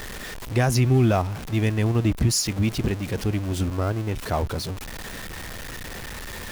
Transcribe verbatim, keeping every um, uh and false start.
Ghazi Mullah divenne uno dei più seguiti predicatori musulmani nel Caucaso.